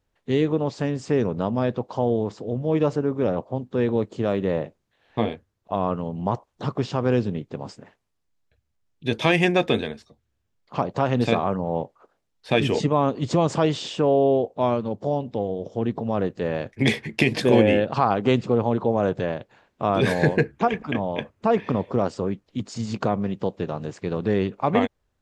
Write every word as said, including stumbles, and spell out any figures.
英語の先生の名前と顔を思い出せるぐらい本当英語が嫌いで、はい。あの、全く喋れずに行ってますね。じゃあ大変だったんじゃないですか。はい、大変でした。さい、あの、最初。一番、一番最初、あの、ポンと放り込まれて、げ建築法で、に。はい、現地語に放り込まれて、あの、体育の、体育のクラスをいちじかんめに取ってたんですけど、で、アメリカはい。